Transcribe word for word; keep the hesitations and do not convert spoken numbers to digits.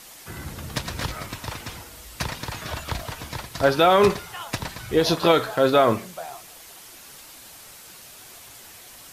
Hij is down. Eerste truck, hij is down.